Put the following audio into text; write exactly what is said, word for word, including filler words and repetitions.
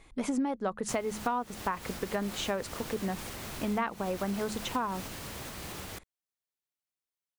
Missus Medlock had said his father's back had begun to show its crookedness in that way when he was a child.